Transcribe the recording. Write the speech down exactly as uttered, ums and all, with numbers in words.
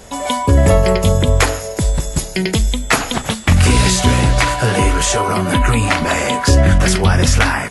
Get a strip, a little short on the greenbacks. That's why they slide.